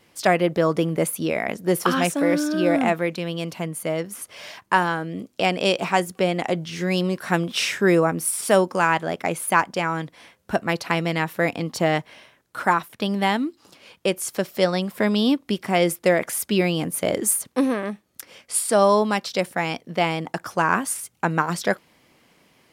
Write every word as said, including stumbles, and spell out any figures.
started building this year. This was awesome. My first year ever doing intensives. Um, and it has been a dream come true. I'm so glad like I sat down, put my time and effort into crafting them. It's fulfilling for me because they're experiences. Mm-hmm. So much different than a class, a master